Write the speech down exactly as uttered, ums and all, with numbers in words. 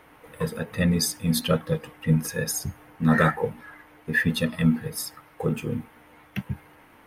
As a tennis instructor to Princess Nagako, the future Empress Kojun.